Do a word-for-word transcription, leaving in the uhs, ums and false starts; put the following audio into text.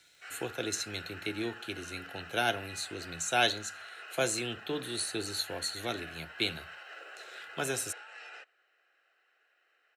O fortalecimento interior que eles encontraram em suas mensagens faziam todos os seus esforços valerem a pena. Mas essas